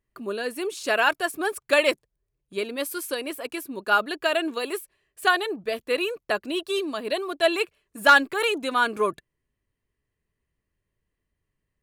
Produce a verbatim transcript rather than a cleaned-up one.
ملٲزم شرارتس منٛز کٔڑتھ ییٚلہ مےٚ سُہ سٲنس أکس مقابلہٕ کرن وٲلس سانین بہترین تکنیکی مٲہرن متعلق زانکٲری دوان روٚٹ۔